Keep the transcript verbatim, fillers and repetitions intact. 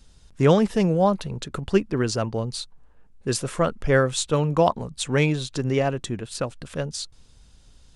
The only thing wanting to complete the resemblance is the front pair of stone gauntlets raised in the attitude of self-defense.